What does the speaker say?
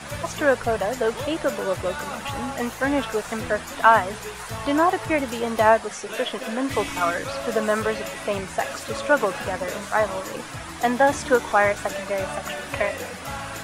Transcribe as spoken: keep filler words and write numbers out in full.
Asteropoda, though capable of locomotion and furnished with imperfect eyes, do not appear to be endowed with sufficient mental powers for the members of the same sex to struggle together in rivalry, and thus to acquire secondary sexual traits.